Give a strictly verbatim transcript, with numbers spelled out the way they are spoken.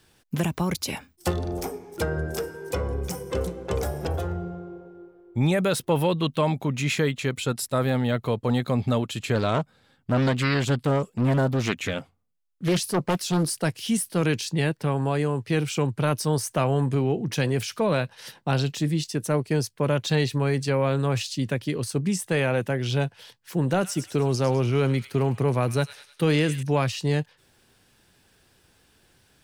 w raporcie. Nie bez powodu, Tomku, dzisiaj Cię przedstawiam jako poniekąd nauczyciela. Mam nadzieję, że to nie nadużycie. Wiesz co, patrząc tak historycznie, to moją pierwszą pracą stałą było uczenie w szkole, a rzeczywiście całkiem spora część mojej działalności takiej osobistej, ale także fundacji, którą założyłem i którą prowadzę, to jest właśnie